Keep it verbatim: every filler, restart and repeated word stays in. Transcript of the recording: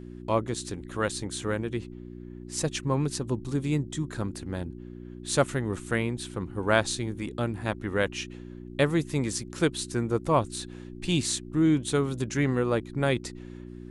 August and caressing serenity. Such moments of oblivion do come to men. Suffering refrains from harassing the unhappy wretch. Everything is eclipsed in the thoughts. Peace broods over the dreamer like night.